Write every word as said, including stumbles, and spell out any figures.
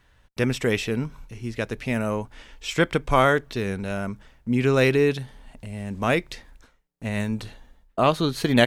demonstration. He's got the piano stripped apart and um, mutilated and mic'd, and also sitting